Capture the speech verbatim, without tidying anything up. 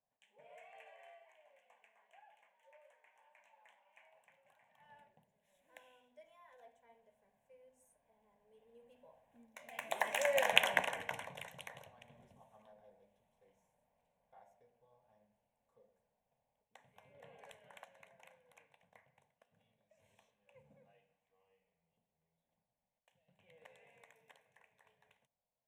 Um, then yeah, I like trying different foods and meeting new people. Mm-hmm. My name is Muhammad. I like to play basketball and cook.